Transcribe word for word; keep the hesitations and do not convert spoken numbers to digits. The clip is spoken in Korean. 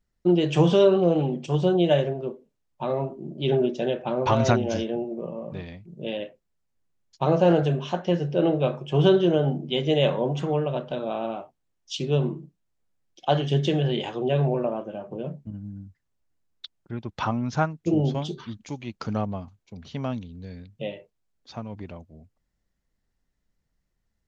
근데 조선은 조선이나 이런 거, 방, 이런 거 있잖아요. 방산이나 방산주. 이런 거. 네. 예. 방사는 좀 핫해서 뜨는 것 같고, 조선주는 예전에 엄청 올라갔다가 지금 아주 저점에서 야금야금 올라가더라고요. 음, 그래도 방산, 좀, 조선 저- 이쪽이 그나마 좀 희망이 있는 예. 산업이라고.